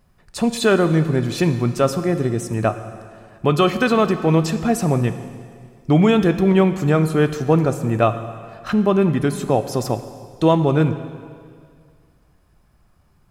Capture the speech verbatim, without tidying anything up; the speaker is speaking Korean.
청취자 여러분이 보내주신 문자 소개해드리겠습니다. 먼저 휴대전화 뒷번호 칠팔삼오님. 노무현 대통령 분향소에 두 번 갔습니다. 한 번은 믿을 수가 없어서, 또 한 번은